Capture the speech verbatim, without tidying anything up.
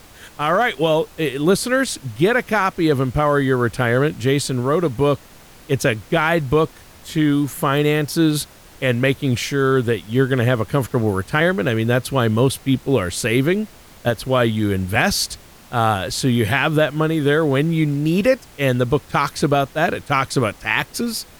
All right. Well, uh, listeners, get a copy of Empower Your Retirement. Jason wrote a book. It's a guidebook to finances and making sure that you're going to have a comfortable retirement. I mean, that's why most people are saving. That's why you invest. Uh, so you have that money there when you need it. And the book talks about that. It talks about taxes.